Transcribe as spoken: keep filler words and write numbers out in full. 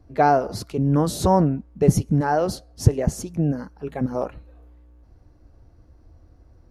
agregados que no son designados se le asigna al ganador.